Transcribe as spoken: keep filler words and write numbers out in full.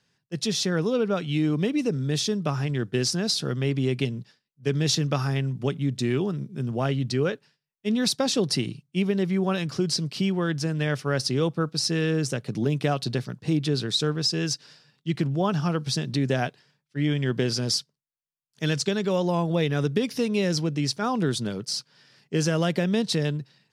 that just share a little bit about you, maybe the mission behind your business, or maybe again, the mission behind what you do and, and why you do it, and your specialty. Even if you want to include some keywords in there for S E O purposes that could link out to different pages or services, you could one hundred percent do that for you and your business. And it's going to go a long way. Now, the big thing is with these founders notes is that, like I mentioned,